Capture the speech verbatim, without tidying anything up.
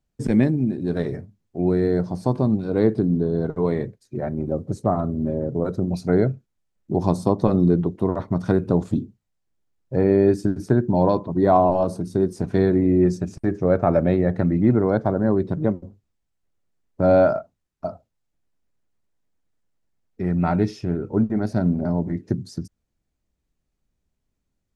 زمان القرايه، وخاصه قرايه الروايات. يعني لو تسمع عن الروايات المصريه، وخاصه للدكتور احمد خالد توفيق. آه، سلسله ما وراء الطبيعه، سلسله سفاري، سلسله روايات عالميه، كان بيجيب روايات عالميه ويترجمها. ف آه، معلش قول لي مثلا هو بيكتب سلسله.